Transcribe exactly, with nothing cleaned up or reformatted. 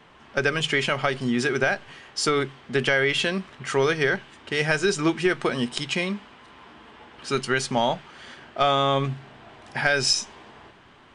a demonstration of how you can use it with that. So the gyration controller here, okay, has this loop here put on your keychain, so it's very small. Um, has